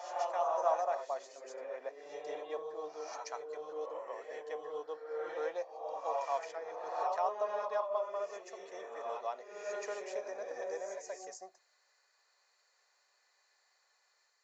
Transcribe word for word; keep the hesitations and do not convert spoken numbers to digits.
küçük kağıtları alarak başlamıştım böyle. Gemi yapıyordum, uçak yapıyordum, ördek yapıyordum. Böyle o tavşan yapıyordum. Kağıtla model yapmak bana böyle çok keyif veriyordu. Hani hiç öyle bir şey denedim mi? Denemediysen kesinlikle